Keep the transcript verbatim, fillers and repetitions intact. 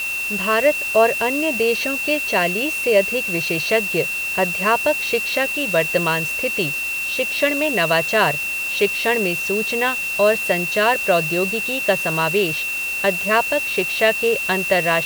भारत और अन्य देशों के चालीस से अधिक विशेषज्ञ, अध्यापक शिक्षा की वर्तमान स्थिति, शिक्षण में नवाचार, शिक्षण में सूचना और संचार प्रौद्योगिकी का समावेश, अध्यापक शिक्षा के अंतर्राष्ट्रीय